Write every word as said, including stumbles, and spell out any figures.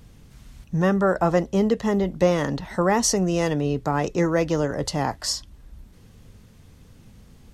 Member of an independent band harassing the enemy by irregular attacks.